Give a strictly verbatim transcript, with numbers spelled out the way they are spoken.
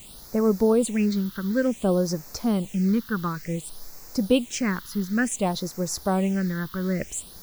There were boys ranging from little fellows of ten in knickerbockers to big chaps whose mustaches were sprouting on their upper lips.